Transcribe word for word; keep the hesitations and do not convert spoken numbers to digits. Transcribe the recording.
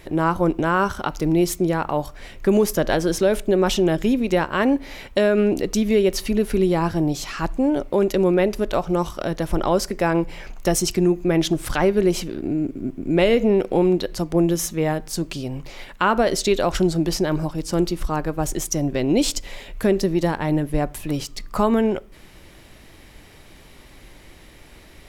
nach und nach ab dem nächsten Jahr auch gemustert. Also es läuft eine Maschinerie wieder an, ähm, die wir jetzt viele, viele Jahre nicht hatten. Und im Moment wird auch noch äh, davon ausgegangen, dass sich genug Menschen freiwillig m- melden, um zur Bundeswehr zu gehen. Aber es steht auch schon so ein bisschen am Horizont die Frage, was ist denn, wenn nicht? Könnte wieder eine Wehrpflicht kommen?